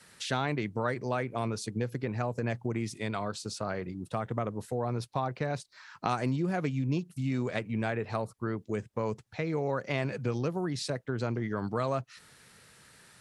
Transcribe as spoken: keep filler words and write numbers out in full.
shined a bright light on the significant health inequities in our society. We've talked about it before on this podcast, uh, and you have a unique view at United Health Group with both payor and delivery sectors under your umbrella.